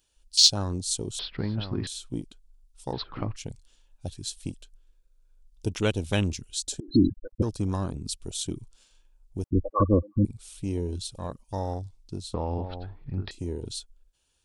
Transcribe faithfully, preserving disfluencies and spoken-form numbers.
Sounds so strangely sweet falls crouching at his feet. The dread avengers, too, guilty minds pursue, with the fears are all dissolved in tears.